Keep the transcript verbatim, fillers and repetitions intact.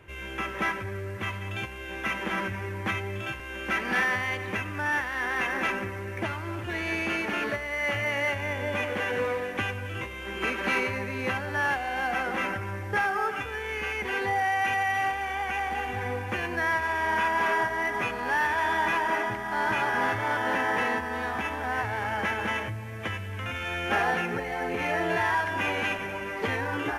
Will you love me tonight?